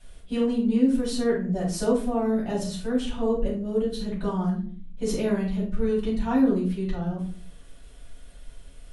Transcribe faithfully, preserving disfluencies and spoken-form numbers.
He only knew for certain that so far as his first hope and motives had gone, his errand had proved entirely futile.